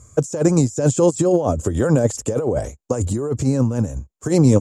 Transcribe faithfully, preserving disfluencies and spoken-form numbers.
Setting essentials you'll want for your next getaway, like European linen, premium